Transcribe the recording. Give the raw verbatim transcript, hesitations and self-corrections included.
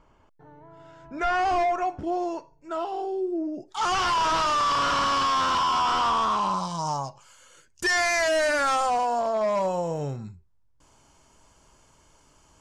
No, don't pull. No. Ah! Damn.